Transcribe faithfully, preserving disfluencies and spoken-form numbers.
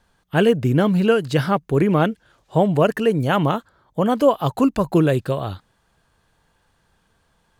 ᱟᱞᱮ ᱫᱤᱱᱟᱹᱢ ᱦᱤᱞᱳᱜ ᱡᱟᱦᱟᱸ ᱯᱚᱨᱤᱢᱟᱱ ᱦᱳᱢᱳᱣᱟᱨᱠ ᱞᱮ ᱧᱟᱢᱟ ᱚᱱᱟ ᱫᱚ ᱟᱹᱠᱩᱞ ᱯᱟᱹᱠᱩᱞ ᱟᱹᱭᱠᱟᱹᱜᱼᱟ ᱾